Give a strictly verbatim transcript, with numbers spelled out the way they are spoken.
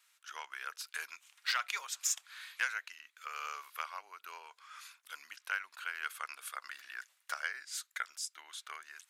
Ich habe jetzt ein... Jackie Osms. Ja, Jackie, äh, wir haben da eine Mitteilung gekriegt von der Familie Theis. Kannst du es da jetzt